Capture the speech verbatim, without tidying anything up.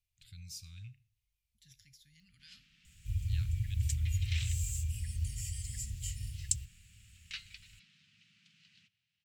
drin sein. Das kriegst du hin, oder? Ja, mit fünf.